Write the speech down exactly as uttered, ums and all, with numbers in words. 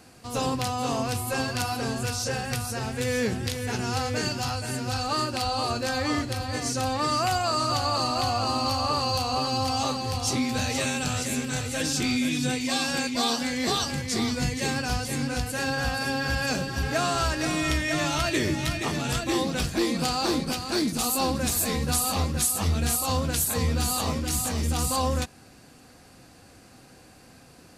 زمان سنار زشت زمین کنام غزل داده انسان شیوه رزمت شیوه نامی شیوه رزمت یا علی علی امر مون خیبر زمان خیدار امر مون خیبر زمان